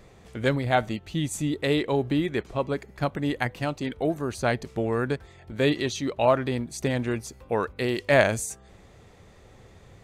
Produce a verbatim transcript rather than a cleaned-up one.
Then we have the P C A O B, the Public Company Accounting Oversight Board. They issue auditing standards, or A S.